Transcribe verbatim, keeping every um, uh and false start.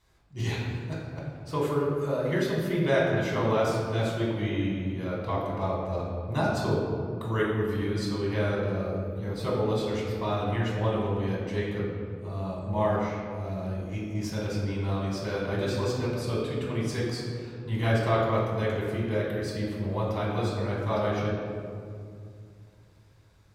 Yeah. So for uh, here's some feedback in the show. Last last week we uh, talked about the not so great reviews. So we had uh, you know several listeners respond. Here's one of them. We had Jacob uh, Marsh. Uh, he, he sent us an email. And he said, "I just listened to episode two twenty-six. You guys talk about the negative feedback you received from a one-time listener. I thought I should